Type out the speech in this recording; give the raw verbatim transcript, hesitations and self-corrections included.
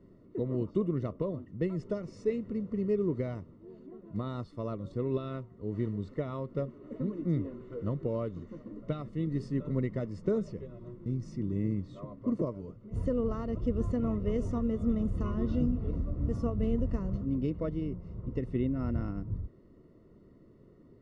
Como tudo no Japão, bem-estar sempre em primeiro lugar. Mas falar no celular, ouvir música alta, hum, hum, não pode. Tá a fim de se comunicar à distância? Em silêncio, por favor. Celular aqui você não vê, só mesmo mensagem, pessoal bem educado. Ninguém pode interferir na... na...